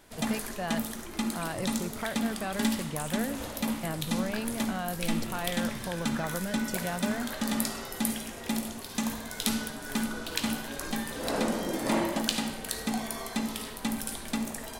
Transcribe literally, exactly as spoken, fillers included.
I think that uh, if we partner better together and bring uh, the entire whole of government together,